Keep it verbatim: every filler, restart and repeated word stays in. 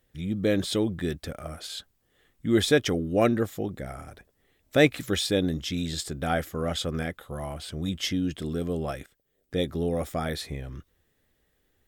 You've been so good to us. You are such a wonderful God. Thank you for sending Jesus to die for us on that cross, and we choose to live a life that glorifies him.